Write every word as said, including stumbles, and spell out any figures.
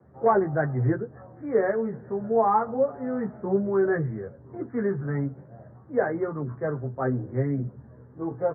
qualidade de vida, que é o insumo água e o insumo energia. Infelizmente, e aí eu não quero culpar ninguém, não quero